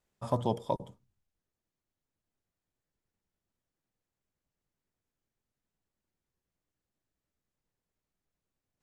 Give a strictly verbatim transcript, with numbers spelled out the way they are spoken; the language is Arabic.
خطوة بخطوة.